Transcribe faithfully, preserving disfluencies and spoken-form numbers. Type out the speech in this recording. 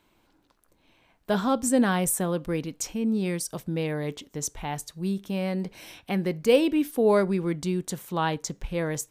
The Hubs and I celebrated ten years of marriage this past weekend, and the day before we were due to fly to Paris